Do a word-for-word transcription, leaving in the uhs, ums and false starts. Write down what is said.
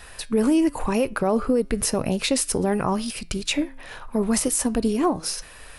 Really the quiet girl who had been so anxious to learn all he could teach her? Or was it somebody else?